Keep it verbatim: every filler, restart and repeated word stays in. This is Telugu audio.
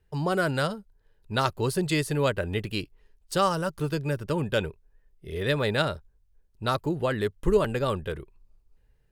అమ్మానాన్న నా కోసం చేసిన వాటన్నిటికీ చాలా కృతజ్ఞతతో ఉంటాను. ఏదేమైనా నాకు వాళ్ళెప్పుడూ అండగా ఉంటారు.